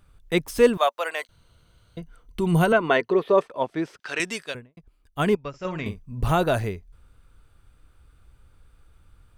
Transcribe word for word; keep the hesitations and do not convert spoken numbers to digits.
Excel वापरण्याचे तुम्हाला Microsoft office खरेदी करणे आणि बसवणे भाग आहे.